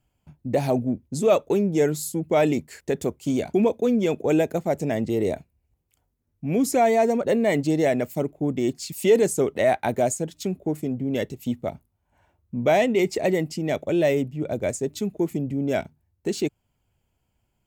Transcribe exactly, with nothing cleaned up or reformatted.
da hagu zuwa ƙungiyar Super League ta Turkiyya kuma ƙungiyar ƙwallon ƙafa ta Najeriya. Musa ya zama ɗan Najeriya na farko da ya ci fiye da sau ɗaya a gasar cin kofin duniya ta FIFA, bayan da ya ci Argentina ƙwallaye biyu a gasar cin kofin duniya ta shekara